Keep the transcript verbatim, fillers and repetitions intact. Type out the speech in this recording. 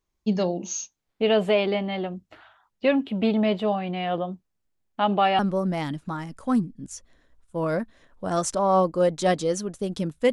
İyi de olur. Biraz eğlenelim. Diyorum ki bilmece oynayalım. Ben bayağı humble man of my acquaintance, for whilst all good judges would think him fit